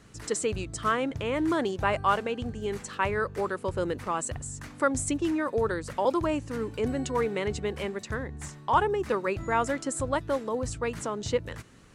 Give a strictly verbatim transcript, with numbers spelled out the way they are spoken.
to save you time and money by automating the entire order fulfillment process. From syncing your orders all the way through inventory management and returns, automate the rate browser to select the lowest rates on shipment.